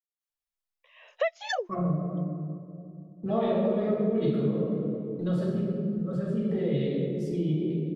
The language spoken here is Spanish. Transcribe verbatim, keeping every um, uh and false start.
Ah, no, era un colegio público. No sé si, no sé si te, si